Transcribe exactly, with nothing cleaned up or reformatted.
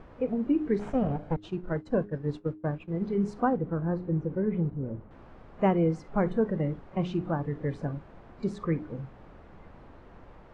It will be perceived that she partook of this refreshment in spite of her husband's aversion to it. That is, partook of it, as she flattered herself, discreetly.